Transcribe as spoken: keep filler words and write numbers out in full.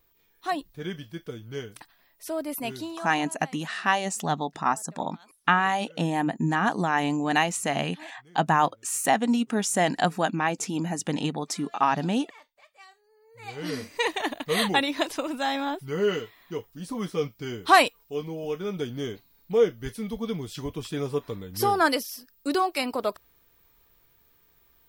はい。テレビ出たいね。そうですね。金曜 clients at the highest level possible. I am not lying when I say about seventy percent of what my team has been able to automate. ありがとうございます。ねえ。いや、磯部さんって、はい。あの、あれなんだよね。前別のとこでも仕事してなさったんだよね。そうなんです。うどん県こと